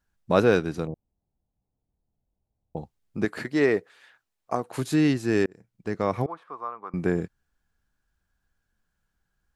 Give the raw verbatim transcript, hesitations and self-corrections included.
맞아야 되잖아. 어. 근데 그게 아 굳이 이제 내가 하고 싶어서 하는 건데